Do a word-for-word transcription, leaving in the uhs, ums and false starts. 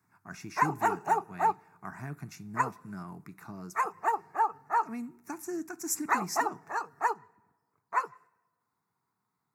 or she should view it that way, or how can she not know because... I mean, that's a that's a slippery slope.